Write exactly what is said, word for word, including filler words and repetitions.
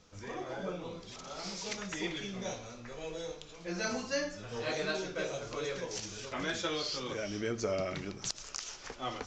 איזה עמוד זה? זה הגנה של פסח, הכל יהיה ברור. חמש שלוש שלוש. אני באמצע ההגנה.